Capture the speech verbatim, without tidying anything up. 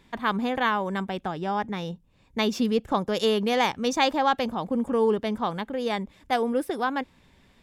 ทำให้เรานำไปต่อยอดในในชีวิตของตัวเองเนี่ยแหละไม่ใช่แค่ว่าเป็นของคุณครูหรือเป็นของนักเรียนแต่อุ้มรู้สึกว่ามัน